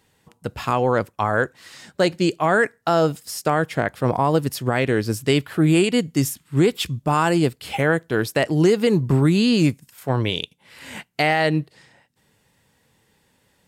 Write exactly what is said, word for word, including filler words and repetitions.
the power of art. Like the art of Star Trek from all of its writers is they've created this rich body of characters that live and breathe for me. And